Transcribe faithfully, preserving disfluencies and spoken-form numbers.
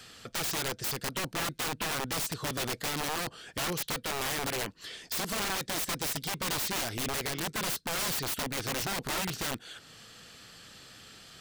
τέσσερα τοις εκατό που ήταν το αντίστοιχο δωδεκάμηνο έως και το Νοέμβριο. Σύμφωνα με τη Στατιστική Υπηρεσία, οι μεγαλύτερες περάσεις στον πληθωρισμό προήλθαν